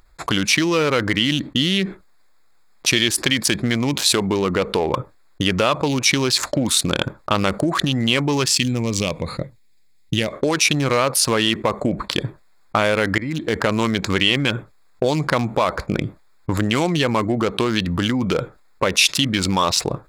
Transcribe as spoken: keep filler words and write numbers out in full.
Включил аэрогриль и... Через тридцать минут все было готово. Еда получилась вкусная, а на кухне не было сильного запаха. Я очень рад своей покупке. Аэрогриль экономит время, он компактный. В нем я могу готовить блюда почти без масла.